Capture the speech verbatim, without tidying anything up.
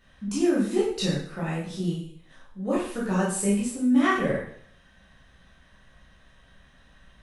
"Dear Victor," cried he, "what for God's sake is the matter?